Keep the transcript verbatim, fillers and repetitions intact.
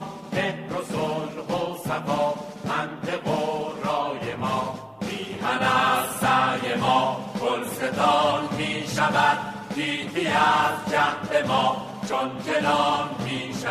مهر و صلح و صفا منطق و رای ما، میهن از سعی ما گلستان می شود، گیتی از جهد ما چون جنان می شود.